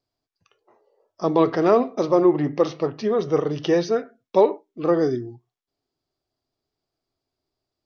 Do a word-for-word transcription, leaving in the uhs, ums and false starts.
Amb el canal es van obrir perspectives de riquesa pel regadiu.